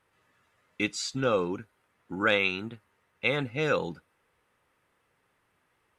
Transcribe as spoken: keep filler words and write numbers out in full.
It snowed, rained, and hailed.